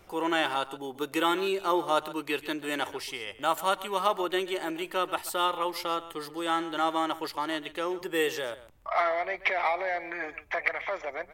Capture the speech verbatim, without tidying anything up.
کۆڕۆنای هاتبوو بگرانی ئەو هاتبوو گرتن دوێ نەخۆشیە نافهاتی وەها بۆ دەنگی ئەمریکا بەحسا ڕەوشە توشبوویان دناوە نەخۆشخانەیە دکە و دبێژە ئەوانەی کە ئاڵیان تەنگە نەفەس دەبن